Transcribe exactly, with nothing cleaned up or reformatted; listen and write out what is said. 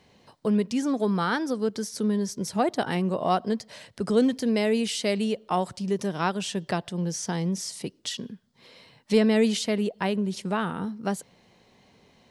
Und mit diesem Roman, so wird es zumindest heute eingeordnet, begründete Mary Shelley auch die literarische Gattung des Science Fiction. Wer Mary Shelley eigentlich war, was